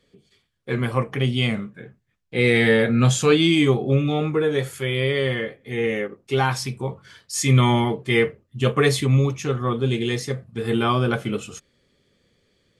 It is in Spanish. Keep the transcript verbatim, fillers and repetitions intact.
El mejor creyente. Eh, no soy un hombre de fe eh, clásico, sino que yo aprecio mucho el rol de la iglesia desde el lado de la filosofía.